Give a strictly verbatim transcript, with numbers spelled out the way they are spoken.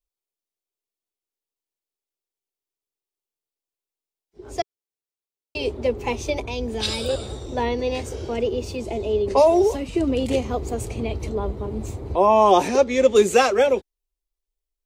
So, depression, anxiety, loneliness, body issues, and eating. Oh. Social media helps us connect to loved ones. Oh, how beautiful is that? Round of